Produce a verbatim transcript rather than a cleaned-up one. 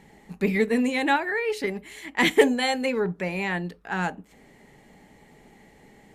bigger than the inauguration. And then they were banned. Uh,